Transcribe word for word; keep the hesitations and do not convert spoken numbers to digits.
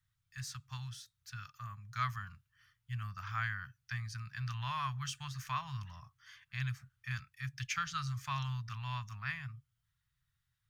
is supposed to um, govern, you know, the higher things. And in the law, we're supposed to follow the law. And if and if the church doesn't follow the law of the land,